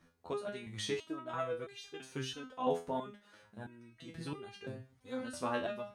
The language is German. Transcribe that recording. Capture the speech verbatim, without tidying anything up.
großartige Geschichte und da haben wir wirklich Schritt für Schritt aufbauend ähm, die Episoden erstellt. Ja, das war halt einfach